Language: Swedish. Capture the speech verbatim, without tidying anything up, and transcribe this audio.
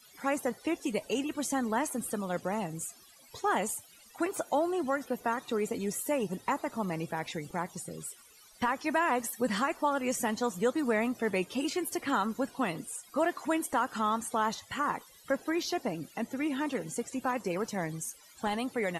priced at fifty to eighty percent less than similar brands. Plus, Quince only works with factories that use safe and ethical manufacturing practices. Pack your bags with high-quality essentials you'll be wearing for vacations to come with Quince. Go to quince.com slash pack for free shipping and three hundred sixty-five day returns. Planning for your